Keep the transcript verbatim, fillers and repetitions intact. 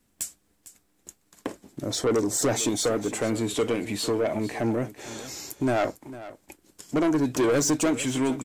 I saw a little flash inside the transistor. I don't know if you saw that on camera. Now, what I'm going to do, as the junctions are all